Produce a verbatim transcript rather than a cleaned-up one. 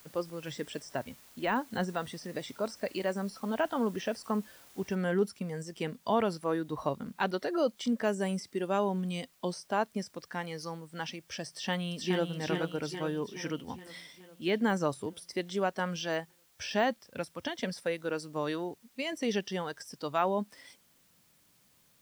Pozwól, że się przedstawię. Ja nazywam się Sylwia Sikorska i razem z Honoratą Lubiszewską uczymy ludzkim językiem o rozwoju duchowym. A do tego odcinka zainspirowało mnie ostatnie spotkanie Zoom w naszej przestrzeni wielowymiarowego rozwoju Źródło. Jedna z osób stwierdziła tam, że przed rozpoczęciem swojego rozwoju więcej rzeczy ją ekscytowało